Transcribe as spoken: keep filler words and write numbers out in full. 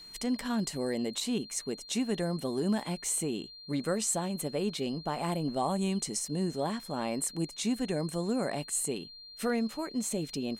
and contour in the cheeks with Juvederm Voluma X C. Reverse signs of aging by adding volume to smooth laugh lines with Juvederm Volure X C. For important safety information,